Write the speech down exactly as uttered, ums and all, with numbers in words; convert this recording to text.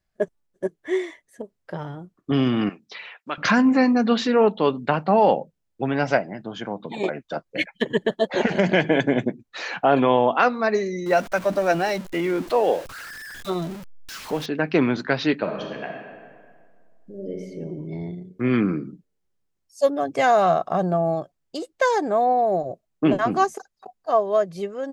そっか。うん。まあ、完全など素人だと、ごめんなさいね。ど素人とか言っちゃって。あの、あんまりやったことがないっていうと、うん、少しだけ難しいかもしれない。そうですよね。うん。その、じゃあ、あの、板のうんうん。長さとかは自分